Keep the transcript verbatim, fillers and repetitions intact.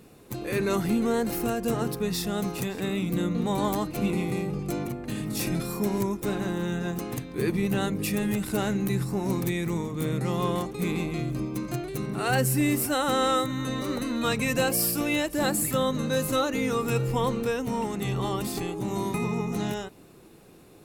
الهی من فدات بشم که عین ماهی، چه خوبه ببینم که میخندی خوبی رو به راهی. عزیزم مگه دست توی دستام بذاری و به پام بمونی عاشقونه.